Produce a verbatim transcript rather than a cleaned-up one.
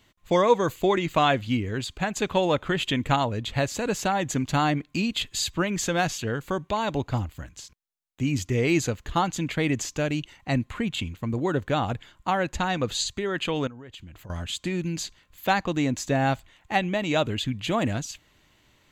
For over forty-five years, Pensacola Christian College has set aside some time each spring semester for Bible conference. These days of concentrated study and preaching from the Word of God are a time of spiritual enrichment for our students, faculty and staff, and many others who join us.